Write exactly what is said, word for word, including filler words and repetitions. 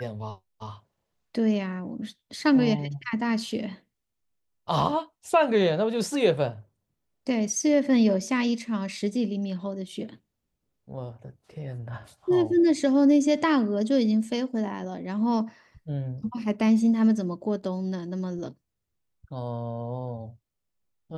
变化啊。对呀，我上个月还哦下大雪。啊，上个月那不就四月份？对，四月份有下一场十几厘米厚的雪。我的天呐，四月份好，的时候，那些大鹅就已经飞回来了，然后，然嗯，后还担心它们怎么过冬呢？那么冷。哦。